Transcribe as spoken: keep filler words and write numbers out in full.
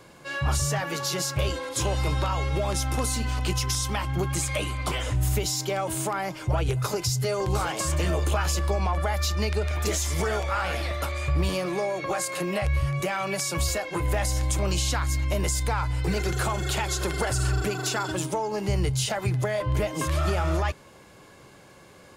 A savage just ate, talking about one's pussy, get you smacked with this eight. Fish scale frying while your click still lying. Ain't no plastic on my ratchet, nigga, this real iron. Me and Lord West connect, down in some set with vests. Twenty shots in the sky, nigga come catch the rest. Big choppers rolling in the cherry red Bentley. Yeah, I'm like